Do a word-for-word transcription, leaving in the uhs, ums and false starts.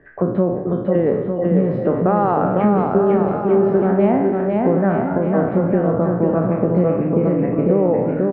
ことを取るニュースとか、ニュースがね、こうなんか東京の学校が結構テレビに出るんだけど、